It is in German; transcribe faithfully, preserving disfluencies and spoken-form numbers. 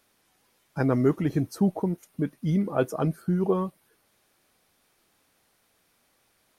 Einer möglichen Zukunft mit ihm als Anführer?